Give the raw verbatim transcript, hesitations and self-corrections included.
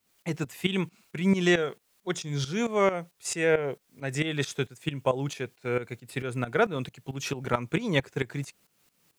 Этот фильм приняли очень живо. Все надеялись, что этот фильм получит, э, какие-то серьезные награды. Он таки получил гран-при. Некоторые критики